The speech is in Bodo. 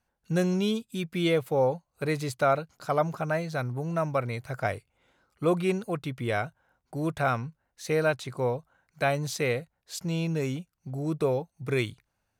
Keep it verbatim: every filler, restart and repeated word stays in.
नोंनि इ.पि.एफ.अ'. रेजिस्टार खालामखानाय जानबुं नम्बरनि थाखाय लग-इन अ.टि.पि.आ गु थाम से लाथिख' दाइन से स्नि नै गु द' ब्रै।